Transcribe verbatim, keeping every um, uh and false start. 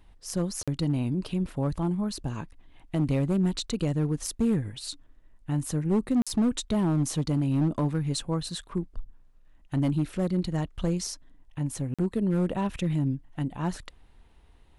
So Sir Daname came forth on horseback, and there they met together with spears. And Sir Lucan smote down Sir Daname over his horse's croup. And then he fled into that place, and Sir Lucan rode after him, and asked